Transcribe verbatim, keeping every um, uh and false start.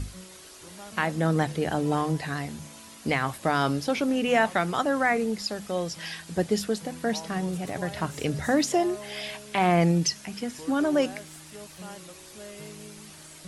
I've known Lefty a long time now, from social media, from other writing circles, but this was the first time we had ever talked in person, and I just want to like